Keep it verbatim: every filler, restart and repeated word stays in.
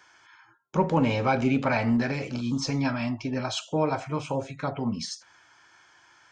Proponeva di riprendere gli insegnamenti della scuola filosofica tomista.